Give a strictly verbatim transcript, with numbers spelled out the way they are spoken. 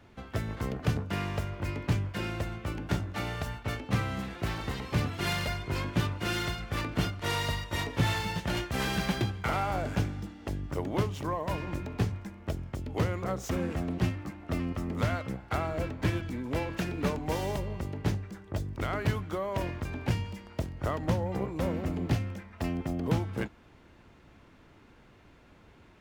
I was wrong when I said that I didn't want you no more. Now you're gone, I'm all alone, hoping